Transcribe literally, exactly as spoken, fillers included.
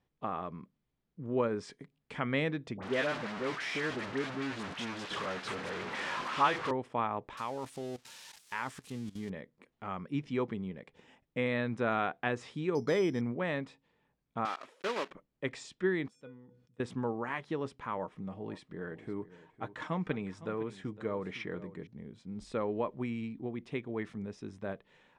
um, was commanded to get up and go share the good news of Jesus Christ with a high-profile, powerful African eunuch, um, Ethiopian eunuch. And uh, as he obeyed and went, uh, Philip experienced the, this miraculous power from the Holy Spirit, who accompanies those who go to share the good news. And so what we what we take away from this is that